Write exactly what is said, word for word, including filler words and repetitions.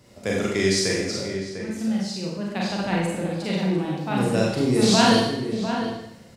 Pentru că este aici. Mulțumesc și eu. Văd că așa tare strălucești, nu mai pasă. Nu, dar tu ești.